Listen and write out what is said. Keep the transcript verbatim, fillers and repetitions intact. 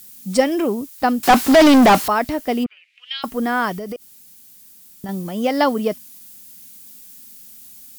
ಜನ್ರು ತಮ್ ತಪ್ಪುಗಳಿಂದ ಪಾಠ ಕಲಿದೆ ಪುನಃ ಪುನಃ ಅದದೇ ನಂಗ್ ಮೈಯೆಲ್ಲ ಉರಿಯತ್